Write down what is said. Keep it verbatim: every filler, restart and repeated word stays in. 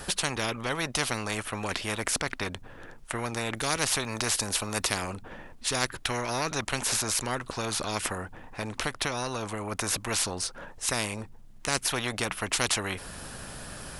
This turned out very differently from what he had expected, for when they had got a certain distance from the town, Jack tore all the princess's smart clothes off her and pricked her all over with his bristles, saying, "That's what you get for treachery."